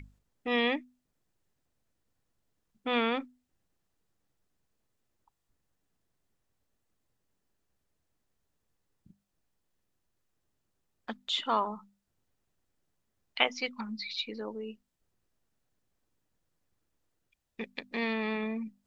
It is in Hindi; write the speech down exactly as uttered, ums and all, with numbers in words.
हम्म। हम्म। अच्छा, ऐसी कौन सी चीज हो गई? हम्म,